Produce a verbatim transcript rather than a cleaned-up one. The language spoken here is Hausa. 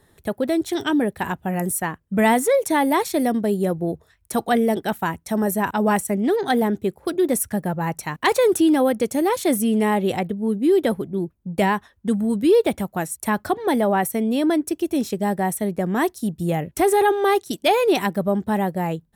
ta kudancin Amurka a Faransa. Brazil ta lashe lambar yabo ta ƙwallon ƙafa ta maza a wasannin Olympic hudu da suka gabata. Argentina wadda ta lashe zinare a dubu biyu da hudu da dubu biyu da takwas ta kammala wasan neman tikitin shiga gasar da maki biyar. Tazaran maki ɗaya ne a gaban Paraguay.